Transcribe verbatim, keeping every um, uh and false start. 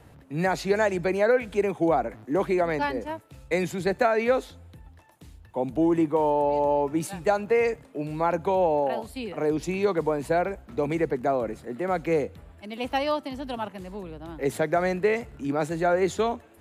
Nacional y Peñarol quieren jugar, lógicamente, cancha. En sus estadios, con público visitante, un marco reducido, reducido que pueden ser dos mil espectadores. El tema que... En el estadio vos tenés otro margen de público también. Exactamente, y más allá de eso...